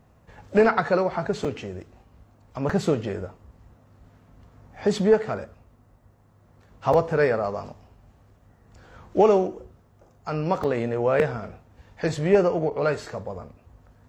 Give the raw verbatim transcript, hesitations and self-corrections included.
dhinaca kale waxaa ka soo jeeday ama ka soo jeeda xisbiyo kale haba tira yaraadaan walow an maqlaynay waayahan xisbiyada ugu culayska badan